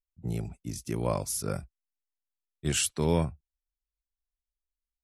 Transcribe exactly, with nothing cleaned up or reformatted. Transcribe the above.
ним издевался. И что?